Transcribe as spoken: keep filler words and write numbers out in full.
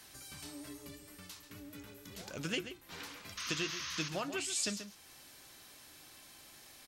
Did they? Did it? Did one just sim?